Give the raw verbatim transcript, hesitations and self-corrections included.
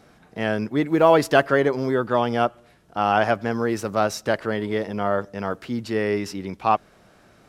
And we'd, we'd always decorate it when we were growing up. Uh, I have memories of us decorating it in our in our P Js, eating pop.